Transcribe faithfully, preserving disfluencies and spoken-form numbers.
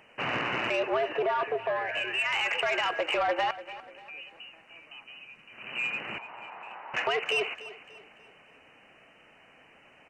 Whiskey Delta for India, X-ray Delta Q R Z. Whiskey.